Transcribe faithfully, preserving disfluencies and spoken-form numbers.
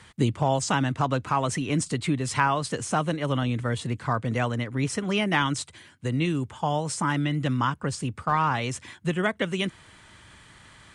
The Paul Simon Public Policy Institute is housed at Southern Illinois University, Carbondale, and it recently announced the new Paul Simon Democracy Prize. The director of the